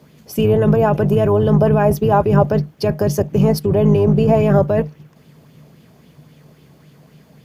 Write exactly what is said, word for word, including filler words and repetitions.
Serial number यहाँ पर दिया, रोल नंबर वाइज भी आप यहाँ पर चेक कर सकते हैं, स्टूडेंट नेम भी है यहाँ पर।